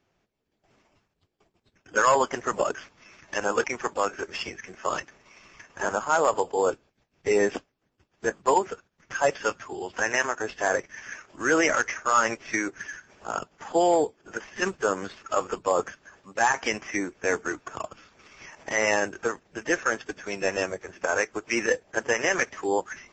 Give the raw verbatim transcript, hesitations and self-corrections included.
They're all looking for bugs, and they're looking for bugs that machines can find. And the high-level bullet is that both types of tools, dynamic or static, really are trying to uh, pull the symptoms of the bugs back into their root cause. And the, the difference between dynamic and static would be that a dynamic tool